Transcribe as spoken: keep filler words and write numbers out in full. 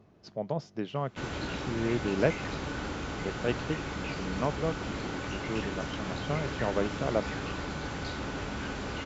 Cependant, c'est des gens à qui tu fais des lettres, des lettres écrites, une enveloppe, des photos, des machins, machin, et tu envoies ça à la